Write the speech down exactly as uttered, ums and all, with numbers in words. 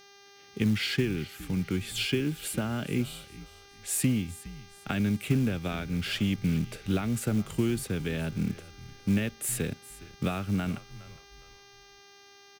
im Schilf, und durchs Schilf sah ich sie, einen Kinderwagen schiebend, langsam größer werdend. Netze waren an